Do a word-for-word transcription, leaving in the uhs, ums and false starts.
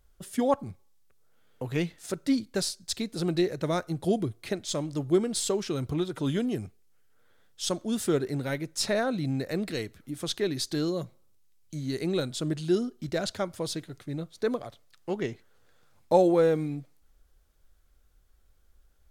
fjorten. Okay. Fordi der skete der simpelthen det, at der var en gruppe kendt som The Women's Social and Political Union, som udførte en række terrorlignende angreb i forskellige steder i England, som et led i deres kamp for at sikre kvinder stemmeret. Okay. Og øhm,